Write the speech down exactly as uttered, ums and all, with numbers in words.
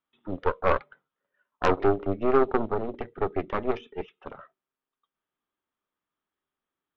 punto org, aunque incluyeron componentes propietarios extra.